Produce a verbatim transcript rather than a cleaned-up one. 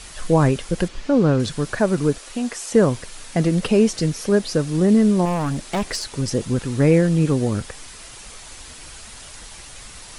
white, but the pillows were covered with pink silk and encased in slips of linen lawn exquisite with rare needlework.